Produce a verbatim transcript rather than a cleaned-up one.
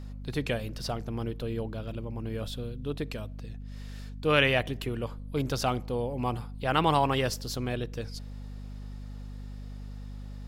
Det tycker jag är intressant när man är ute och joggar eller vad man nu gör. Så då tycker jag att det, då är det jäkligt kul och, och intressant. Och, och man, gärna man har några gäster som är lite